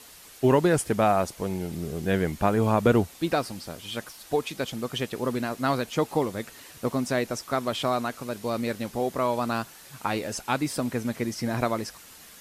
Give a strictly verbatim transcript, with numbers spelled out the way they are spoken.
Urobia z teba aspoň, neviem, Paliho Haberu? Pýtal som sa, že však s počítačom dokážete urobiť na, naozaj čokoľvek. Dokonca aj tá skladba Šala nakladať bola mierne poupravovaná. Aj s Addisom, keď sme kedysi nahrávali